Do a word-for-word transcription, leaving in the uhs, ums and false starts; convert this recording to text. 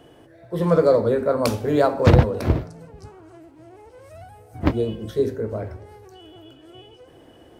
कुछ मत करो, भजन कर्म फिर भी आपको भजन हो जाएगा। ये विशेष कृपा है।